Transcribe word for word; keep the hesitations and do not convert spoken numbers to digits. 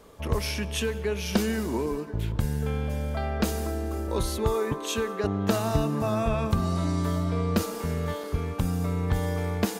Trošit će ga život, osvojit će ga tama.